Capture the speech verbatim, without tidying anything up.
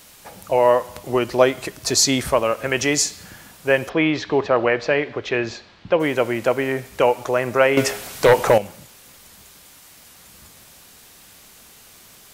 or would like to see further images, then please go to our website, which is w w w dot glenbride dot com.